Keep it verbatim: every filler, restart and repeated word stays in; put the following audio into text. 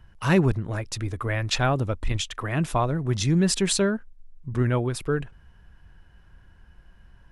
"I wouldn't like to be the grandchild of a pinched grandfather, would you, Mister Sir?" Bruno whispered.